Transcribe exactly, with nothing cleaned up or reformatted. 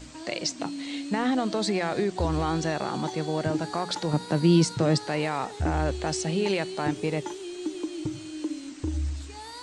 tuotteista. Nämähän on tosiaan Y K:n lanseeraamat jo vuodelta kaksituhattaviisitoista ja ää, tässä hiljattain pidettiin